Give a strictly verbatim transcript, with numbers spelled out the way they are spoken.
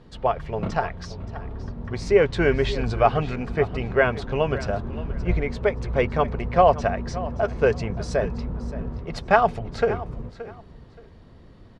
spiteful on tax. With C O two emissions of one hundred fifteen grams per kilometre, you can expect to pay company car tax at thirteen percent. It's powerful too.